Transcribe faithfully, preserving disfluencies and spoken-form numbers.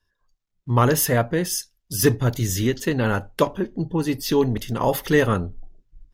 Malesherbes sympathisierte in einer doppelten Position mit den Aufklärern.